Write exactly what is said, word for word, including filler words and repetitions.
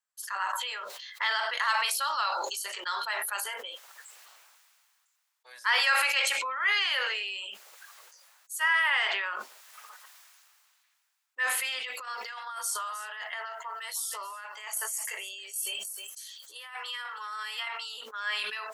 calafrio. Ela, ela pensou logo, isso aqui não vai me fazer bem. Pois Aí é. eu fiquei tipo, really? Sério? Meu filho, quando deu umas horas, ela começou a ter essas crises. E a minha mãe, a minha irmã e meu